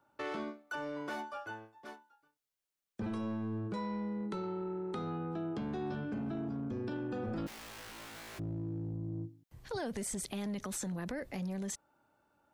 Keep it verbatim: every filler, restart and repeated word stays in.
Hello, this is Ann Nicholson Weber, and you're listening